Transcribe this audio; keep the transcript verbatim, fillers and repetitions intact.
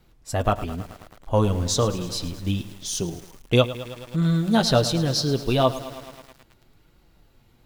塞巴平后用的受理是二、四、六。嗯，要小心的是不要